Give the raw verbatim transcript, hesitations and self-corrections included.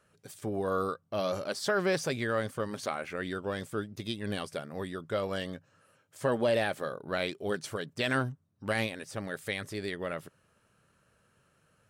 for a, a service, like you're going for a massage, or you're going for to get your nails done, or you're going for whatever, right? Or it's for a dinner, right? And it's somewhere fancy that you're going to.